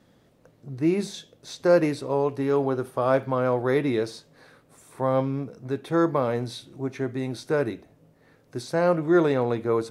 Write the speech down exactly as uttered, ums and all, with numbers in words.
These studies all deal with a five-mile radius from the turbines which are being studied. The sound really only goes